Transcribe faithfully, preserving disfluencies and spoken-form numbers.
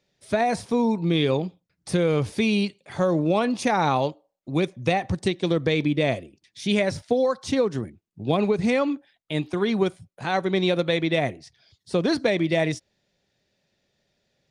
fast food meal to feed her one child with that particular baby daddy. She has four children, one with him and three with however many other baby daddies. So this baby daddy's